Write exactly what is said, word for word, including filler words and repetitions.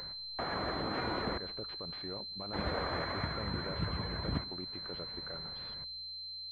Aquesta expansió va enamorar de la pista en diverses unitats polítiques africanes.